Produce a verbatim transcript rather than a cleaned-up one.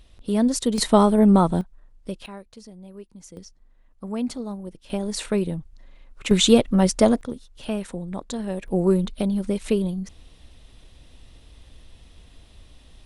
He understood his father and mother, their characters and their weaknesses, and went along with a careless freedom, which was yet most delicately careful not to hurt or wound any of their feelings.